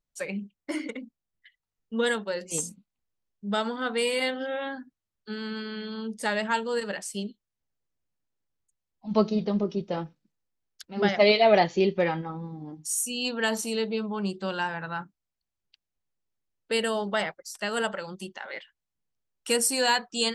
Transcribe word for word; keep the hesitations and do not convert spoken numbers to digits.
Sí. Bueno, pues Sí. vamos a ver, mm, ¿sabes algo de Brasil? Un poquito, un poquito. Me Vaya, gustaría ir a Brasil, pero no. sí, Brasil es bien bonito, la verdad. Pero vaya, pues te hago la preguntita, a ver, ¿qué ciudad tiene